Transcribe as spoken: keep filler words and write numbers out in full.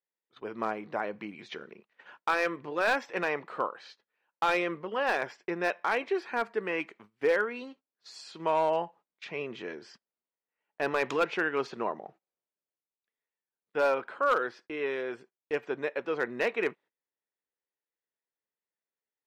with my diabetes journey. I am blessed and I am cursed. I am blessed in that I just have to make very small changes and my blood sugar goes to normal. The curse is if the if those are negative